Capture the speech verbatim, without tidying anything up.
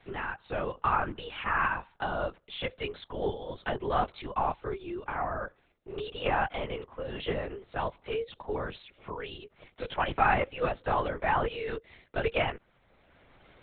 So on behalf of Shifting Schools, I'd love to offer you our Media and Inclusion self-paced course free. It's a twenty-five U S dollar value, but again,